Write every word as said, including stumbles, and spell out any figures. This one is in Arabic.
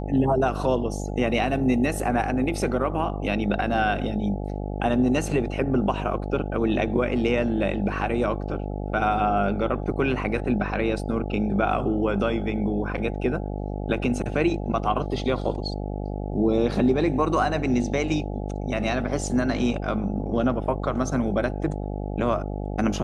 لا لا خالص، يعني انا من الناس، انا انا نفسي اجربها، يعني بقى انا يعني انا من الناس اللي بتحب البحر اكتر، او الاجواء اللي هي ال- البحريه اكتر. فجربت كل الحاجات البحريه، سنوركينج بقى ودايفنج وحاجات كده، لكن سفاري ما تعرضتش ليها خالص. وخلي بالك برضو انا بالنسبه لي، يعني انا بحس ان انا ايه، أم، وانا بفكر مثلا وبرتب، اللي هو انا مش